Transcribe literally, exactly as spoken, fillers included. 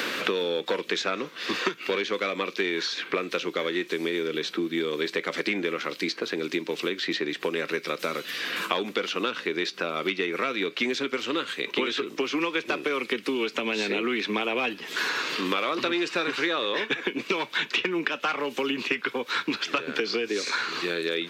cortesano. Por eso cada martes planta su caballete en medio del estudio de este cafetín de los artistas en el Tiempo Flex y se dispone a retratar a un personaje de esta Villa y Radio. ¿Quién es el personaje? ¿Quién pues, es el... pues uno que está peor que tú esta mañana, ¿sí? Luis, Maravall. Maravall también está resfriado. No, tiene un catarro político bastante ya, serio. Ya, ya.